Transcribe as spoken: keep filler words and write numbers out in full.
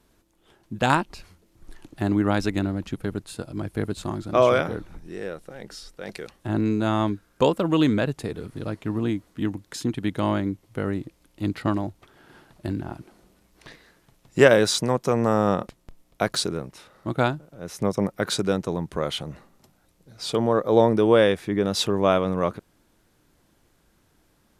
That, and We Rise Again are my two favorites, uh, my favorite songs on this oh, record. Oh yeah, yeah. Thanks, thank you. And um, both are really meditative. You're like you really, you seem to be going very internal in that. Yeah, it's not an uh, accident. Okay. It's not an accidental impression. Somewhere along the way, if you're gonna survive and rock